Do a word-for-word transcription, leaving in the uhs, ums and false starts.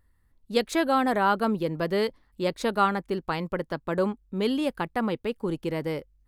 யக்ஷகான ராகம் என்பது யக்ஷகானத்தில் பயன்படுத்தப்படும் மெல்லிய கட்டமைப்பைக் குறிக்கிறது.